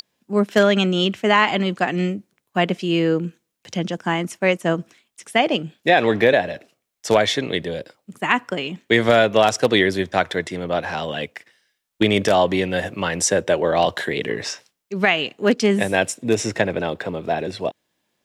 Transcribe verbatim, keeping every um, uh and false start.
we're filling a need for that, and we've gotten quite a few potential clients for it. So it's exciting. Yeah, and we're good at it. So why shouldn't we do it? Exactly. We've uh, the last couple of years, we've talked to our team about how like we need to all be in the mindset that we're all creators. Right, which is... And that's this is kind of an outcome of that as well.